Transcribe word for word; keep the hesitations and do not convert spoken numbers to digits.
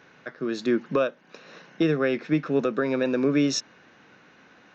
who is Duke. But either way, it could be cool to bring him in the movies.